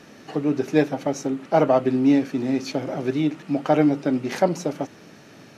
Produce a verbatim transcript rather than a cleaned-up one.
حدود ثلاثة فاصلة أربعة بالمئة في نهاية شهر أبريل مقارنة ب خمسة